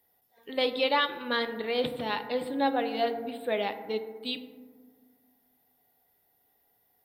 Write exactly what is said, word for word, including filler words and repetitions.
La higuera Manresa es una variedad "bífera" de tipo